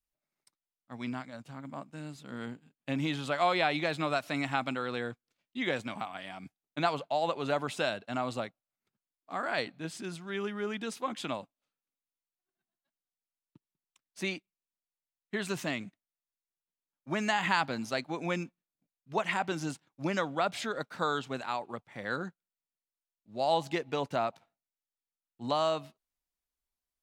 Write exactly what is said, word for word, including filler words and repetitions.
are we not going to talk about this? Or And he's just like, oh, yeah, you guys know that thing that happened earlier. You guys know how I am. And that was all that was ever said. And I was like, all right, this is really, really dysfunctional. See, here's the thing. When that happens, like when what happens is when a rupture occurs without repair, walls get built up, love